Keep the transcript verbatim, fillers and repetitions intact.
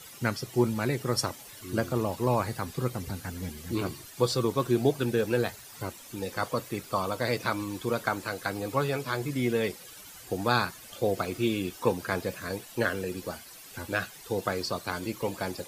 นามสกุลหมายเลขโทรศัพท์แล้วก็หลอกล่อให้ทำธุรกรรมทางการเงินนะครับบทสรุปก็คือมุกเดิมๆนั่นแหละครับนะครับก็ติดต่อแล้วก็ให้ทำธุรกรรมทางการเงินเพราะฉะนั้นทางที่ดีเลยผมว่าโทรไปที่กรมการจัดหางานเลยดีกว่านะโทรไปสอบถามที่กรมการจัด